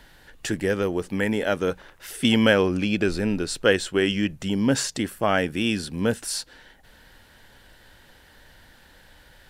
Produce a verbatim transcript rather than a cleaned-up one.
together with many other female leaders in the space, where you demystify these myths